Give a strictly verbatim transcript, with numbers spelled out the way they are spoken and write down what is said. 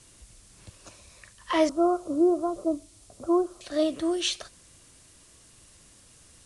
Also hier was so durch, dreh durch.